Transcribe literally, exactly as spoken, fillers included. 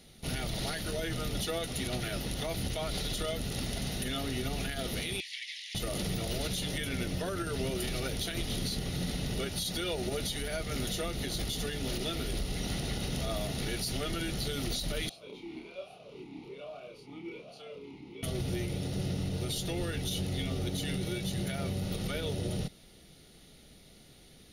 You don't have a microwave in the truck. You don't have a coffee pot in the truck. You know, you don't have any truck. You know, once you get an inverter, well, you know, that changes. But still, what you have in the truck is extremely limited. Um, it's limited to the space that you have. You know, it's limited to, you know, the the storage, you know, that you that you have available.